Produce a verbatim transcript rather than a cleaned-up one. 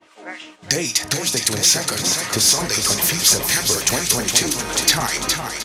Date, Thursday twenty-second to Sunday twenty-fifth September twenty twenty-two. Time, time.